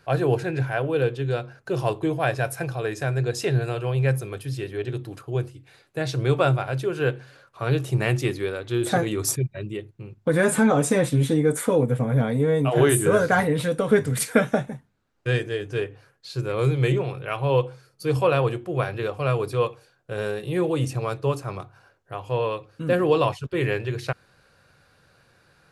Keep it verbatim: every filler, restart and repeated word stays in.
而且我甚至还为了这个更好的规划一下，参考了一下那个现实当中应该怎么去解决这个堵车问题，但是没有办法，它就是好像是挺难解决的，这是个参，游戏的难点。嗯，我觉得参考现实是一个错误的方向，因为你啊，我看所有的也觉得是。大城市都会堵车。对对对，是的，我就没用。然后，所以后来我就不玩这个。后来我就，嗯、因为我以前玩 D O T A 嘛，然后，但是嗯。我老是被人这个杀。